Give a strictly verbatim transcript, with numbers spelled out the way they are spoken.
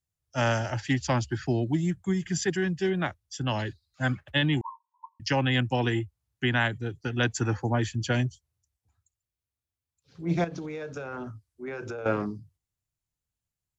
uh, a few times before. Were you were you considering doing that tonight? Um, anyway, Johnny and Bolly being out that, that led to the formation change. We had we had uh, we had um,